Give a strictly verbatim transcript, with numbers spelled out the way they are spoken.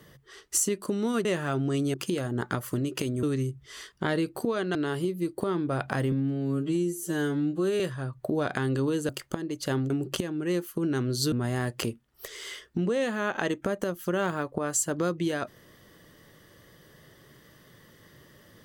Siku moja mwenye kia na afunike nyuri. Alikuwa na, na hivi kwamba alimuuliza mbweha kuwa angeweza kipande cha mkia mrefu na mzuma yake. Mbweha alipata furaha kwa sababu ya